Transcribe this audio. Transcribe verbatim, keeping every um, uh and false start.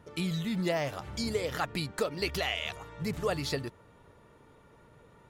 Et lumière, il est rapide comme l'éclair. Déploie à l'échelle de